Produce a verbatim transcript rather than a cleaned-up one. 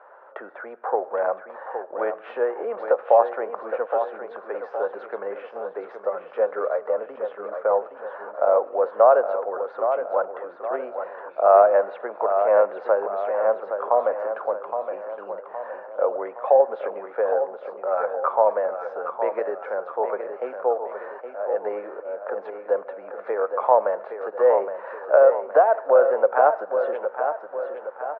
two three program, which uh, aims to foster inclusion for students who face uh, discrimination based on gender identity. Mister Neufeld uh, was not in support of S O G I one two three, uh, and the Supreme Court of Canada decided that Mister Hansman's comments in twenty eighteen, uh, where he called Mister Neufeld's uh, comments uh, bigoted, transphobic, and hateful, uh, and they uh, considered them to be fair comment today. Uh, that was in the past a decision of past a decision of past.